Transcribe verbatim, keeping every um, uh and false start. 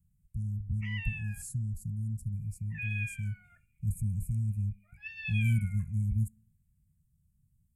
by one bit of source on the internet or something, so I thought if I have a, a load of it there with